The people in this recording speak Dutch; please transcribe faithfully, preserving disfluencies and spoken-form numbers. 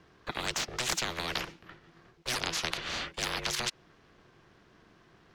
nooit digitaal worden. Ja, dat was, ja, dat was